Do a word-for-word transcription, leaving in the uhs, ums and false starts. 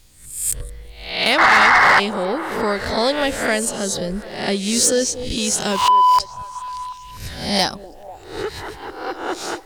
Am I an a-hole for calling my friend's husband a useless piece of shit? No.